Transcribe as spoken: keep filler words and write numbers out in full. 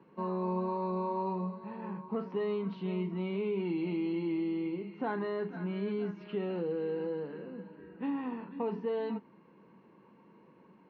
حسین چیزی تنت نیست که حسین